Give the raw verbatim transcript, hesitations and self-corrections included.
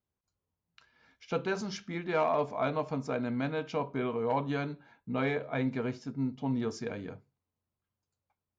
Stattdessen spielte er auf einer von seinem Manager Bill Riordan neu eingerichteten Turnierserie.